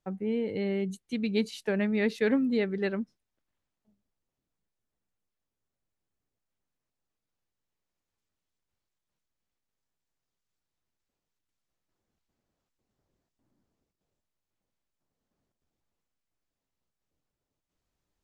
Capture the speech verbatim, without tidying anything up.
Abi e, ciddi bir geçiş dönemi yaşıyorum diyebilirim.